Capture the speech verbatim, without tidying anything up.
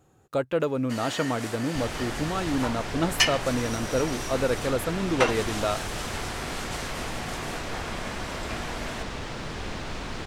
ಕಟ್ಟಡವನ್ನು ನಾಶಮಾಡಿದನು ಮತ್ತು ಹುಮಾಯೂನನ ಪುನಃಸ್ಥಾಪನೆಯ ನಂತರವೂ ಅದರ ಕೆಲಸ ಮುಂದುವರೆಯಲಿಲ್ಲ.